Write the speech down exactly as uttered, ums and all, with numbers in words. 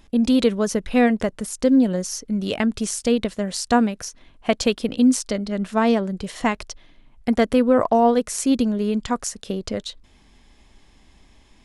Indeed, it was apparent that the stimulus, in the empty state of their stomachs, had taken instant and violent effect, and that they were all exceedingly intoxicated.